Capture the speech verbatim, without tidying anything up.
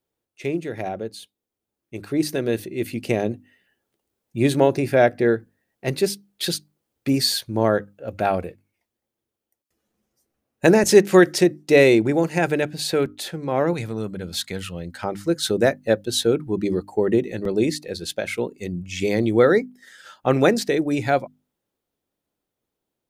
change your habits, increase them if, if you can, use multi-factor, and just, just be smart about it. And that's it for today. We won't have an episode tomorrow. We have a little bit of a scheduling conflict, so that episode will be recorded and released as a special in January. On Wednesday, we have